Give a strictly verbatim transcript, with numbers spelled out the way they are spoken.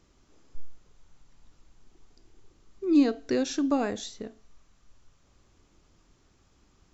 нет ты ошибаешься